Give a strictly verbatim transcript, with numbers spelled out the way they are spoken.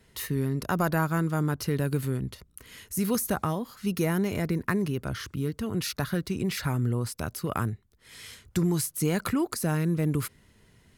Fühlend, aber daran war Mathilda gewöhnt. Sie wusste auch, wie gerne er den Angeber spielte und stachelte ihn schamlos dazu an. »Du musst sehr klug sein, wenn du